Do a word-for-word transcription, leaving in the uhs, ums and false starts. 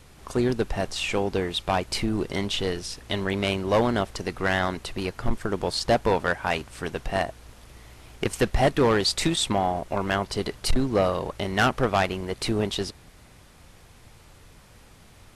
Clear the pet's shoulders by two inches and remain low enough to the ground to be a comfortable step-over height for the pet. If the pet door is too small or mounted too low and not providing the two inches